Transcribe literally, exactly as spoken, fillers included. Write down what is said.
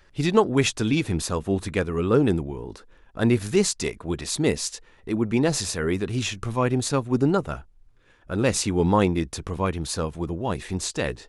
He did not wish to leave himself altogether alone in the world, and if this Dick were dismissed, it would be necessary that he should provide himself with another, unless he were minded to provide himself with a wife instead.